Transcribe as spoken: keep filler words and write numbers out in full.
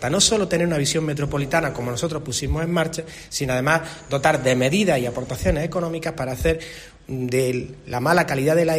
Para no solo tener una visión metropolitana como nosotros pusimos en marcha, sino además dotar de medidas y aportaciones económicas para hacer de la mala calidad del aire